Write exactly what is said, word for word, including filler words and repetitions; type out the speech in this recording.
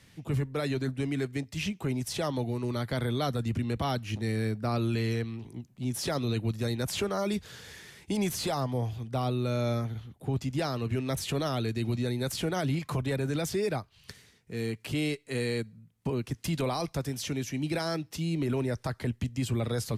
cinque febbraio del duemilaventicinque iniziamo con una carrellata di prime pagine dalle, iniziando dai quotidiani nazionali. Iniziamo dal quotidiano più nazionale dei quotidiani nazionali, il Corriere della Sera, eh, che, eh, che titola Alta tensione sui migranti, Meloni attacca il P D sull'arresto